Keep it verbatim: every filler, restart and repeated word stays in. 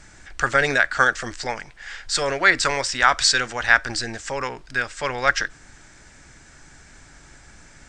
preventing that current from flowing. So in a way, it's almost the opposite of what happens in the photo the photoelectric.